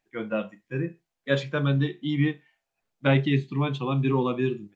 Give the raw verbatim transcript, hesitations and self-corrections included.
gönderdikleri. Gerçekten ben de iyi bir belki enstrüman çalan biri olabilirdim.